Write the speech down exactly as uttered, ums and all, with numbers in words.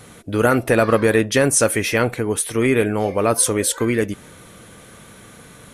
Durante la propria reggenza fece anche costruire il nuovo palazzo vescovile di